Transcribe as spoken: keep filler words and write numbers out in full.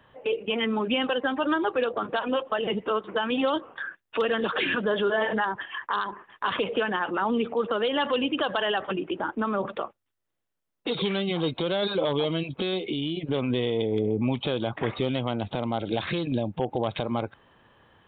que vienen muy bien para San Fernando, pero contando cuáles de todos sus amigos fueron los que nos ayudaron a, a, a gestionarla. Un discurso de la política para la política. No me gustó. Es un año electoral, obviamente, y donde muchas de las cuestiones van a estar mar la agenda un poco va a estar marcada